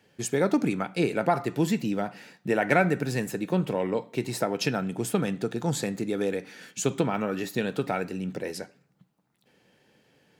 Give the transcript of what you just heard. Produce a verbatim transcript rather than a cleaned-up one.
vi ho spiegato prima, e la parte positiva della grande presenza di controllo che ti stavo accennando in questo momento, che consente di avere sotto mano la gestione totale dell'impresa.